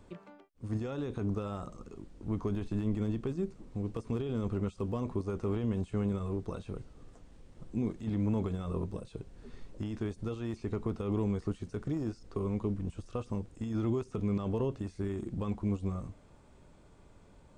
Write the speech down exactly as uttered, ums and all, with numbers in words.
В идеале, когда вы кладете деньги на депозит, вы посмотрели, например, что банку за это время ничего не надо выплачивать. Ну, или много не надо выплачивать. И то есть даже если какой-то огромный случится кризис, то ну как бы ничего страшного. И с другой стороны, наоборот, если банку нужно